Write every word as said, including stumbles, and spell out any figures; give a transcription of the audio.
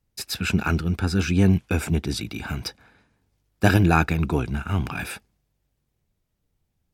Zwischen anderen Passagieren öffnete sie die Hand. Darin lag ein goldener Armreif.